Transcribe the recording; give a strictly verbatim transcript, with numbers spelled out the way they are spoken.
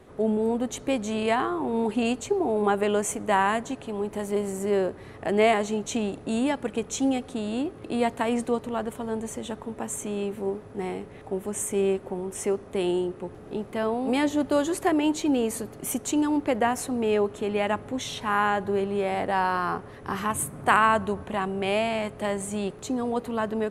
O mundo te pedia um ritmo, uma velocidade que muitas vezes, né, a gente ia porque tinha que ir, e a Thaís do outro lado falando: seja compassivo, né, com você, com o seu tempo. Então me ajudou justamente nisso. Se tinha um pedaço meu que ele era puxado, ele era arrastado para metas, e tinha um outro lado meu